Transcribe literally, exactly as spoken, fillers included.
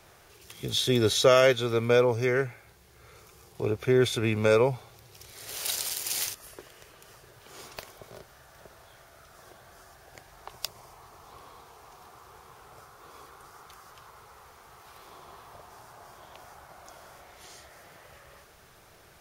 You can see the sides of the metal here, what appears to be metal.